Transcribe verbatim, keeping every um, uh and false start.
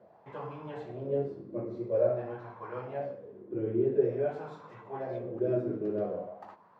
Estos niños y niñas participarán de nuestras colonias provenientes de diversas escuelas vinculadas al programa.